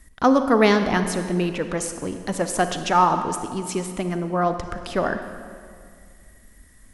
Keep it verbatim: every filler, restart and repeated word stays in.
"I'll look around," answered the Major briskly, as if such a job was the easiest thing in the world to procure.